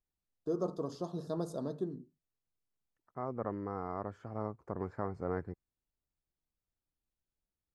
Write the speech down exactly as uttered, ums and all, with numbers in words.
تقدر ترشح لي خمس اماكن؟ اقدر اما ارشح لك اكتر من خمس اماكن.